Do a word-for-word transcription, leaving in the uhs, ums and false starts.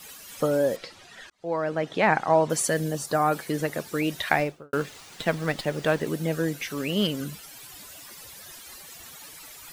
foot. Or like, yeah, all of a sudden this dog who's like a breed type or temperament type of dog that would never dream